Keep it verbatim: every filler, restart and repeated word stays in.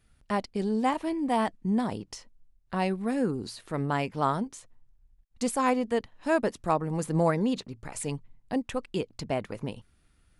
At eleven that night, I rose from my glance, decided that Herbert's problem was the more immediately pressing, and took it to bed with me.